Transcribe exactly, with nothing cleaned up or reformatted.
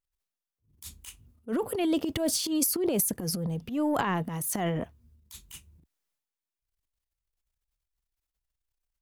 Rukunin likitoci su ne suka zo na biyu a gasar.